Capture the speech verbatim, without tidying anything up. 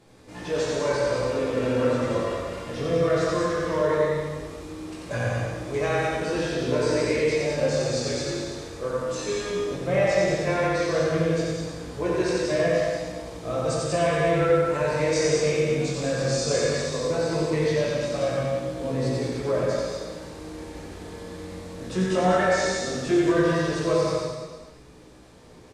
Just west of the Indian Reservoir. Adjoining our storage authority, we have positions of S A eights and S A sixes. There are two advancing battalions for units with this advance. Uh, this battalion here has the S A eight and this one has a six. So that's the location at this time on these two threats. The two targets, the two bridges just west of